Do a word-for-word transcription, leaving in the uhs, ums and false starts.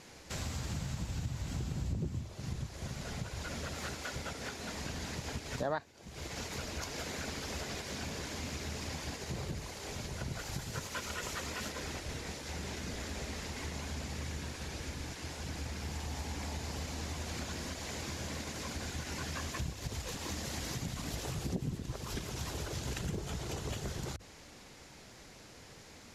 Dạ ba.